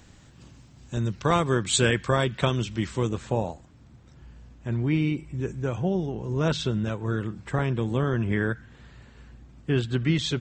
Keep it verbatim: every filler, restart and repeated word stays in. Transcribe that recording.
And the Proverbs say pride comes before the fall. And we, the whole lesson that we're trying to learn here is to be